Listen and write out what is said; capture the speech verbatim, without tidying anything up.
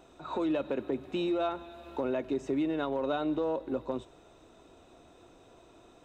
y la perspectiva con la que se vienen abordando los conceptos